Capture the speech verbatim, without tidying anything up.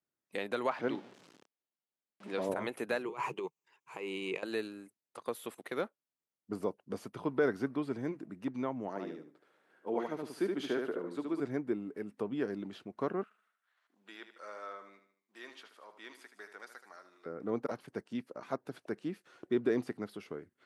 يعني ده لوحده حلو. لو اه استعملت ده لوحده هيقلل التقصف وكده؟ بالظبط، بس تاخد بالك زيت جوز الهند بتجيب نوع معين. هو احنا في الصيف مش هيفرق قوي. زيت جوز الهند ال- الطبيعي اللي مش مكرر بيبقى بينشف او بيمسك بيتماسك مع ال... لو انت قاعد في تكييف، حتى في التكييف بيبدا يمسك نفسه شويه.